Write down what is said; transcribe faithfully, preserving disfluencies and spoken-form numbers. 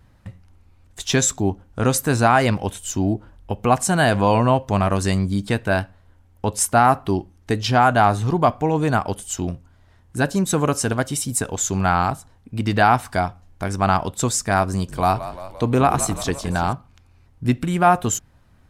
V Česku roste zájem otců o placené volno po narození dítěte. Od státu teď žádá zhruba polovina otců, zatímco v roce dva tisíce osmnáct, kdy dávka, takzvaná otcovská, vznikla, to byla asi třetina, vyplývá to z